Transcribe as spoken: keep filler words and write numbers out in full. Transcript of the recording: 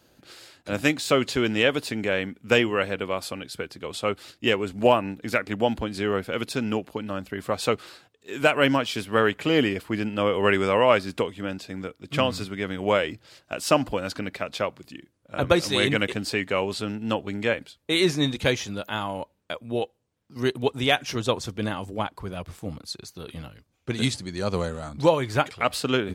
And I think so too in the Everton game, they were ahead of us on expected goals. So, yeah, it was one, exactly one point oh for Everton, zero point nine three for us. So that very much is very clearly, if we didn't know it already with our eyes, is documenting that the chances mm. we're giving away, at some point that's going to catch up with you. Um, and basically, and we're going to concede goals and not win games. It is an indication that our what what the actual results have been out of whack with our performances. That, you know, but it used to be the other way around. Well, exactly. Absolutely.